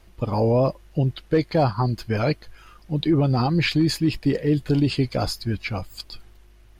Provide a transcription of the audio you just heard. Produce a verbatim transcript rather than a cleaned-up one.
Brauer- und Bäckerhandwerk und übernahm schließlich die elterliche Gastwirtschaft.